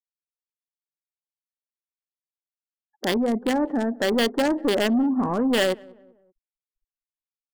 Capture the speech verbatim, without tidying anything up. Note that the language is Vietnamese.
Tại gia chết hả? Tại gia chết thì em muốn hỏi về